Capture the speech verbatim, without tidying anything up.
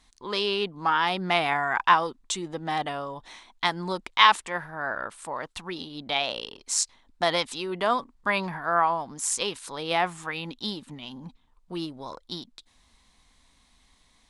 Lead my mare out to the meadow and look after her for three days. But if you don't bring her home safely every evening, we will eat